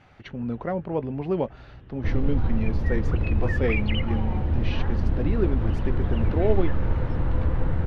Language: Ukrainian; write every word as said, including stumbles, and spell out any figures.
Чому ми не окремо проводили? Можливо, тому що в Мюнхені цей все-таки басейн, він трішечки застарілий, він двадцятип'ятиметровий.